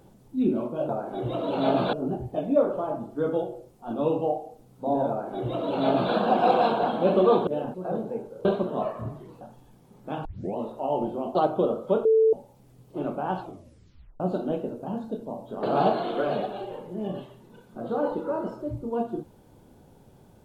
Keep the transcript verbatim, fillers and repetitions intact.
You know better. Have you ever tried to dribble an oval ball? Yeah. It's a little yeah, I don't think so. difficult. That was always wrong. I put a football in a basket. Doesn't make it a basketball, John, right? Right. Yeah. That's right. You got to stick to what you